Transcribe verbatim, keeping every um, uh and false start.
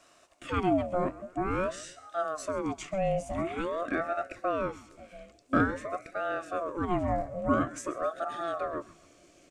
patting the brush into some of the trees that are hanging over the cliff, over the cliff and whatever rocks that we can handle.